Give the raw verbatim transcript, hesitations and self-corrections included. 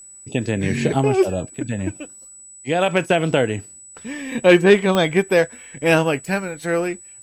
Continue. I'm gonna shut up. Continue. You got up at seven thirty. I take him. I get there, and I'm like ten minutes early.